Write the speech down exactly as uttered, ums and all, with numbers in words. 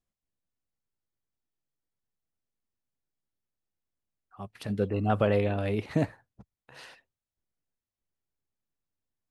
Option तो देना पड़ेगा भाई।